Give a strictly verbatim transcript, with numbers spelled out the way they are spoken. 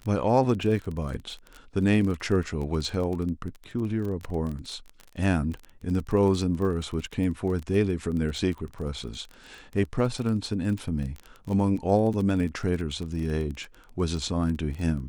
By all the Jacobites, the name of Churchill was held in peculiar abhorrence, and, in the prose and verse which came forth daily from their secret presses, a precedence in infamy among all the many traitors of the age was assigned to him,